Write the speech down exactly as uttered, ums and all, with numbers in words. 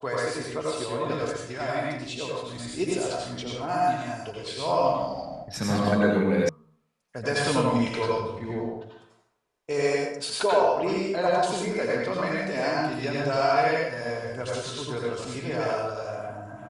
queste situazioni dove effettivamente dici, oh, sono in Svizzera, sono in Germania, dove sono? Se non sbaglio dove. Adesso non mi ricordo più. E scopri la possibilità eventualmente anche di andare eh, verso il sud del Brasile al,